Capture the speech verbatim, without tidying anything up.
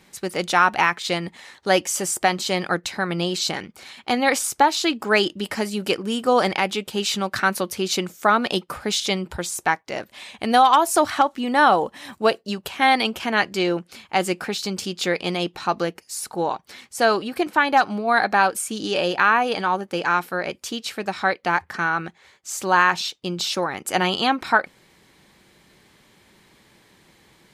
with a job action like suspension or termination. And they're especially great because you get legal and educational consultation from a Christian perspective. And they'll also help you know what you can and cannot do as a Christian teacher in a public school. So you can find out more about C E A I and all that they offer at teachfortheheart.com slash insurance. And I am part